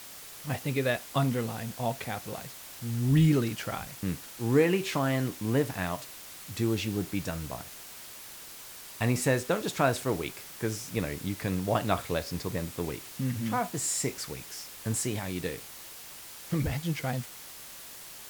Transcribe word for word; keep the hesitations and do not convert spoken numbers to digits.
I think of that underline, all capitalized. Really try. Mm. Really try and live out, do as you would be done by. And he says, don't just try this for a week, because, you know, you can white knuckle it until the end of the week. Mm-hmm. Try it for six weeks and see how you do. Imagine trying